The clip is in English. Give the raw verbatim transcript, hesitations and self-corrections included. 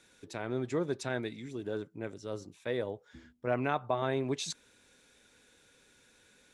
the time. The majority of the time, it usually doesn't, never doesn't fail. But I'm not buying, which is